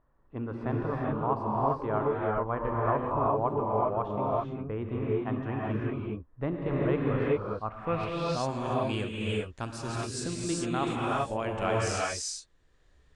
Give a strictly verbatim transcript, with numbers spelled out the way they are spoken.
In the center of the mosque courtyard, we provided doubtful water for washing, bathing, and drinking. Then came breakfast. Our first meal consisted simply enough of boiled rice.